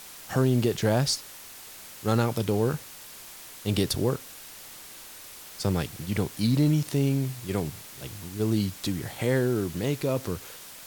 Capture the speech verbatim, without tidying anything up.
hurry and get dressed, run out the door, and get to work. So I'm like, you don't eat anything, you don't like really do your hair or makeup or